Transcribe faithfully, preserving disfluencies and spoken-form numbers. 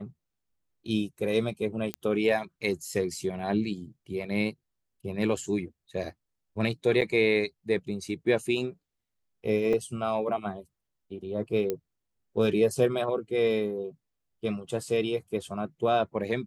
y créeme que es una historia excepcional y tiene, tiene lo suyo. O sea, una historia que de principio a fin es una obra maestra. Diría que podría ser mejor que, que muchas series que son actuadas. Por ejemplo,